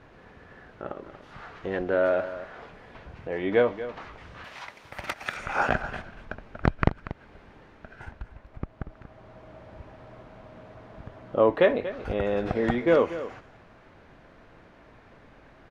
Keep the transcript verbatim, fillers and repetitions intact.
Um, and uh, there you go. Okay, and here you go.